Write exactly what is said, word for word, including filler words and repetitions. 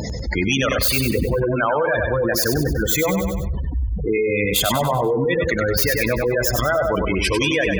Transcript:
que vino recién después de una hora, después de la segunda explosión. Eh, llamamos a bomberos que nos decía que no podía hacer nada porque llovía y